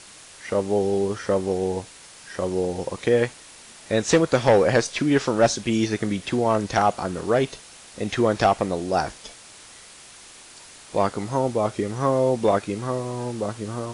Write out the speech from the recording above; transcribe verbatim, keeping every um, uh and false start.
shovel, shovel, shovel, okay. And same with the hoe. It has two different recipes. It can be two on top on the right and two on top on the left. Block him hoe, block him hoe, block him hoe, block him hoe.